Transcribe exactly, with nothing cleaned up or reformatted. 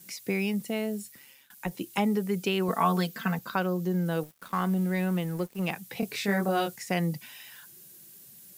experiences. At the end of the day, we're all like kind of cuddled in the common room and looking at picture books. And